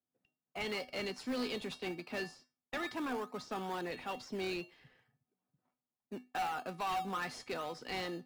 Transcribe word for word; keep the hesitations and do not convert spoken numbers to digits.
and it and it's really interesting because every time I work with someone, it helps me uh, evolve my skills. And